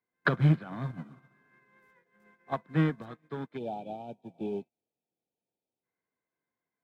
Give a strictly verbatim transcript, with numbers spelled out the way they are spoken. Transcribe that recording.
कभी राम अपने भक्तों के आराध्य देव